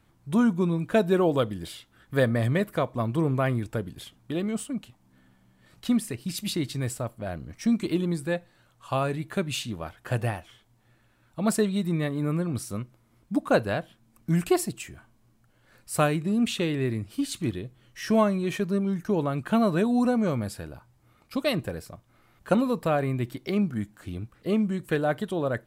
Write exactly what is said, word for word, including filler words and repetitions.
Duygu'nun kaderi olabilir ve Mehmet Kaplan durumdan yırtabilir. Bilemiyorsun ki. Kimse hiçbir şey için hesap vermiyor. Çünkü elimizde harika bir şey var, kader. Ama sevgili dinleyen, inanır mısın? Bu kader ülke seçiyor. Saydığım şeylerin hiçbiri şu an yaşadığım ülke olan Kanada'ya uğramıyor mesela. Çok enteresan. Kanada tarihindeki en büyük kıyım, en büyük felaket olarak